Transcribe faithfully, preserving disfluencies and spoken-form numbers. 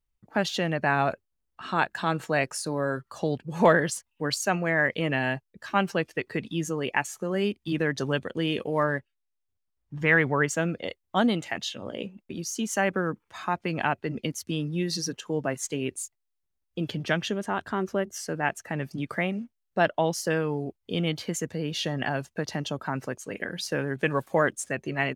question about hot conflicts or cold wars. We're somewhere in a conflict that could easily escalate, either deliberately or very worrisome, unintentionally. You see cyber popping up and it's being used as a tool by states in conjunction with hot conflicts. So that's kind of Ukraine, but also in anticipation of potential conflicts later. So there have been reports that the United